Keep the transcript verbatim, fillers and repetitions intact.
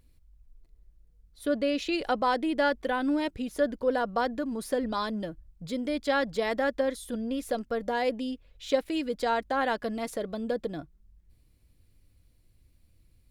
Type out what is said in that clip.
स्वदेशी अबादी दा त्रानुए फीसद कोला बद्ध मुसलमान न, जिं'दे चा जैदातर सुन्नी संप्रदाय दी शफी विचारधारा कन्नै सरबंधत न।